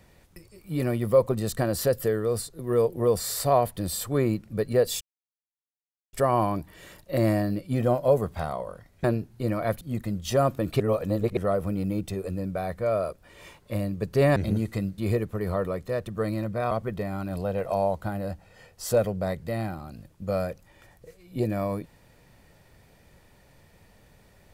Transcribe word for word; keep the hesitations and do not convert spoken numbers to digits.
you know, your vocal just kind of sits there real, real, real soft and sweet, but yet strong, and you don't overpower. And, you know, after you can jump and kick it and then drive when you need to and then back up. And, but then, mm-hmm. and you can, you hit it pretty hard like that to bring in a bow, drop it down and let it all kind of settle back down. But, you know,